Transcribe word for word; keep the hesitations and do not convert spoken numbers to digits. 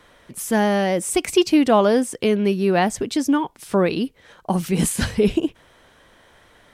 It's uh, sixty-two dollars in the U S, which is not free, obviously.